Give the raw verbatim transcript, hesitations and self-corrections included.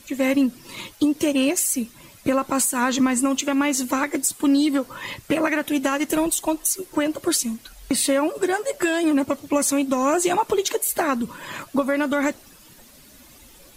tiverem interesse pela passagem, mas não tiver mais vaga disponível pela gratuidade, terão um desconto de cinquenta por cento. Isso é um grande ganho, né, para a população idosa e é uma política de Estado. O governador